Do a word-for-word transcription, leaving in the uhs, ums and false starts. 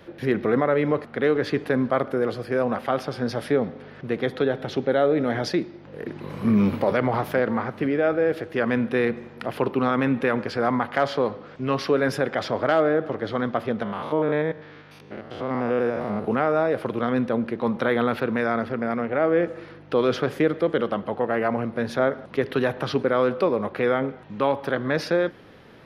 Es decir, el problema ahora mismo es que creo que existe en parte de la sociedad una falsa sensación de que esto ya está superado y no es así. Podemos hacer más actividades, efectivamente, afortunadamente, aunque se dan más casos, no suelen ser casos graves porque son en pacientes más jóvenes, vacunadas y afortunadamente, aunque contraigan la enfermedad, la enfermedad no es grave. Todo eso es cierto, pero tampoco caigamos en pensar que esto ya está superado del todo. Nos quedan dos, tres meses.